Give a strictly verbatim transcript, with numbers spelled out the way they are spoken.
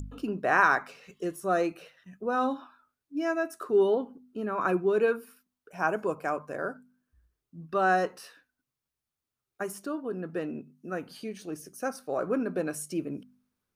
looking back, it's like, well, yeah, that's cool. You know, I would have had a book out there, but I still wouldn't have been, like, hugely successful. I wouldn't have been a Stephen